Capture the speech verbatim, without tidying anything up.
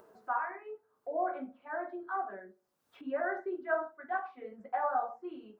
inspiring or encouraging others, Kiera C. Jones Productions, L L C